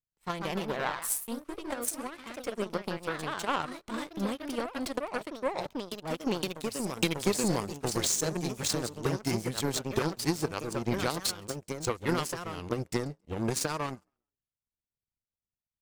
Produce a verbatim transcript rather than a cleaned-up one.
find anywhere else, including those who aren't actively looking for a new job, but might be open to the perfect role, like me. In a given month, in a given month over seventy percent of LinkedIn users don't visit other leading job sites. So if you're not looking on LinkedIn, you'll miss out on